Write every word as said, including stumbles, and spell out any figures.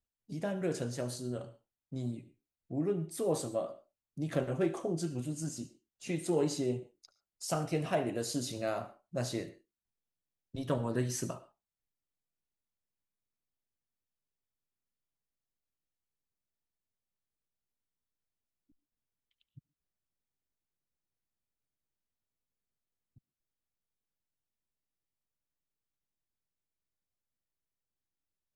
一旦热忱消失了，你无论做什么，你可能会控制不住自己去做一些伤天害理的事情啊，那些，你懂我的意思吧？